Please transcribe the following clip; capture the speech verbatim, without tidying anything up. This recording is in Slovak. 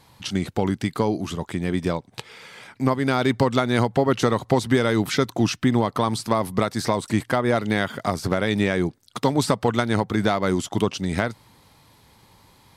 politikov už roky nevidel. Novinári podľa neho po večeroch pozbierajú všetku špinu a klamstvá v bratislavských kaviarniach a zverejnia ju. K tomu sa podľa neho pridávajú skutoční herci